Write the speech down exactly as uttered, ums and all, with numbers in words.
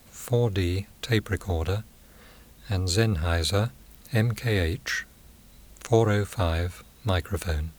four D tape recorder and Sennheiser M K H four oh five microphone.